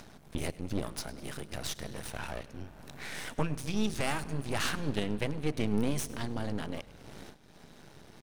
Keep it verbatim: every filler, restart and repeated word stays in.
Wie hätten wir uns an Erikas Stelle verhalten? Und wie werden wir handeln, wenn wir demnächst einmal in eine